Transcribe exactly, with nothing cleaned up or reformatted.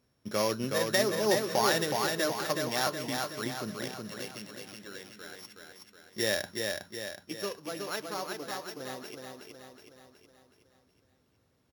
Golden. They, they, they were fine. They were coming out too frequently. Yeah, yeah, yeah. It's like my problem with X-Men.